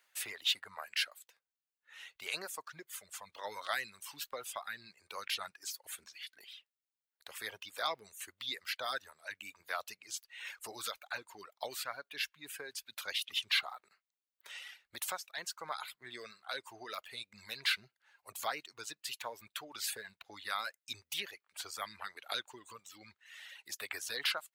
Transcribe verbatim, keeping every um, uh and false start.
gefährliche Gemeinschaft. Die enge Verknüpfung von Brauereien und Fußballvereinen in Deutschland ist offensichtlich. Doch während die Werbung für Bier im Stadion allgegenwärtig ist, verursacht Alkohol außerhalb des Spielfelds beträchtlichen Schaden. Mit fast eins Komma acht Millionen alkoholabhängigen Menschen und weit über siebzigtausend Todesfällen pro Jahr in direktem Zusammenhang mit Alkoholkonsum ist der Gesellschaft